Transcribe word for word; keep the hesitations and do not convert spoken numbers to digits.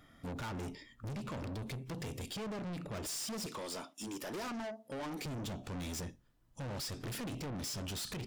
vocali. Vi ricordo che potete chiedermi qualsiasi cosa, in italiano o anche in giapponese, o se preferite un messaggio scritto.